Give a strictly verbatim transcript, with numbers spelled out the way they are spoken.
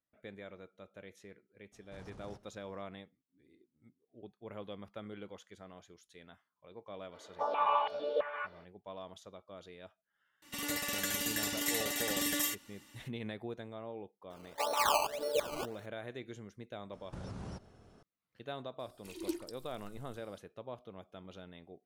tiedotetta, että Ritsi, Ritsille etsitään uutta seuraa, niin urheilutoimittaja Myllykoski sanoi just siinä, oliko Kalevassa sitten, että hän on niin kuin palaamassa takaisin ja sinänsä ok, sitten niin, niin ei kuitenkaan ollutkaan, niin mulle herää heti kysymys, mitä on tapahtunut. Mitä on tapahtunut, koska jotain on ihan selvästi tapahtunut, että tämmöisen niin kuin